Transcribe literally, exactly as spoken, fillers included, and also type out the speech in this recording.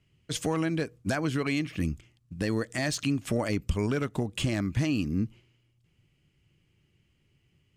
For Linda, that was really interesting. They were asking for a political campaign.